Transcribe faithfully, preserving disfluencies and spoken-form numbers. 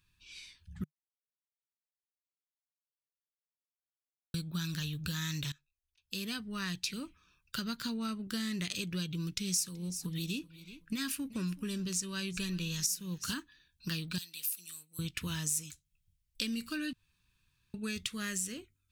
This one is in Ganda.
eggwanga Uganda. Era bw'atyo Kabaka wa Buganda Edward Muteesa owokubiri n'afuuka omukulembeze wa Uganda eyasooka nga Uganda efunye obwetwaze. Emikolo obwetwaze